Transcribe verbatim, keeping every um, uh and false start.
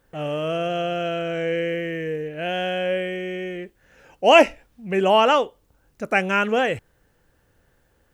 เอ้ยเอ้ยโอ๊ยไม่รอแล้วจะแต่งงานเว้ย